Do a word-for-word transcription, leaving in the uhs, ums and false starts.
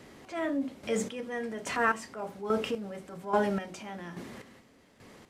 is given the task of working with the volume antenna